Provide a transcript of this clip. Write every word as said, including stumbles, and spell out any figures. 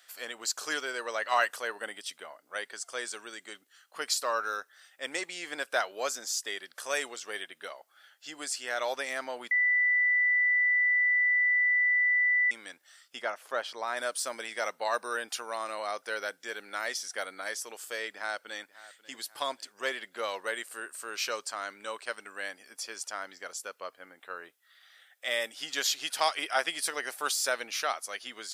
and it was clear that they were like, all right, Clay, we're going to get you going, right? Because Clay's a really good quick starter, and maybe even if that wasn't stated, Clay was ready to go. He was, he had all the ammo we and he got a fresh lineup. Somebody, he got a barber in Toronto out there that did him nice. He's got a nice little fade happening. happening he was pumped, happening. ready to go, ready for, for showtime. No Kevin Durant, it's his time. He's got to step up, him and Curry. And he just, he taught, I think he took like the first seven shots. Like he was